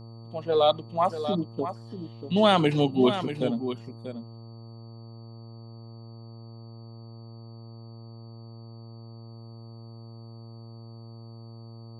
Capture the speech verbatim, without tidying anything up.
congelado com açúcar. Com açúcar. Não é o mesmo gosto, não é o mesmo cara. gosto, cara.